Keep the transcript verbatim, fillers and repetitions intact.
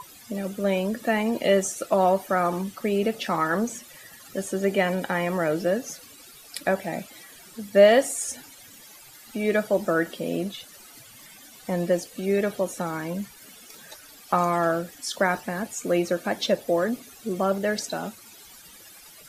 you know, bling thing is all from Creative Charms. This is, again, I Am Roses. Okay, this beautiful bird cage and this beautiful sign are Scrap Mats, laser cut chipboard. Love their stuff.